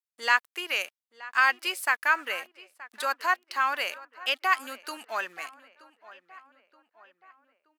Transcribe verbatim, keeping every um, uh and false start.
ᱞᱟᱹᱠᱛᱤ ᱨᱮ ᱟᱨᱡᱤ ᱥᱟᱠᱟᱢ ᱨᱮ ᱡᱚᱛᱷᱟᱛ ᱴᱷᱟᱶ ᱨᱮ ᱮᱴᱟᱜ ᱧᱩᱛᱩᱢ ᱚᱞ ᱢᱮ ᱾